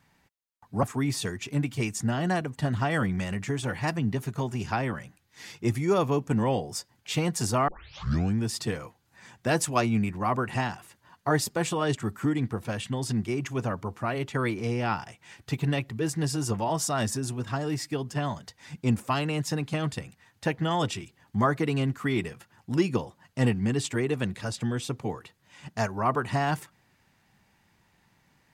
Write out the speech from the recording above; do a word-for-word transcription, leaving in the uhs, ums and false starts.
Rough research indicates nine out of ten hiring managers are having difficulty hiring. If you have open roles, chances are you're doing this too. That's why you need Robert Half. Our specialized recruiting professionals engage with our proprietary A I to connect businesses of all sizes with highly skilled talent in finance and accounting, technology, marketing and creative, legal, and administrative and customer support. At Robert Half,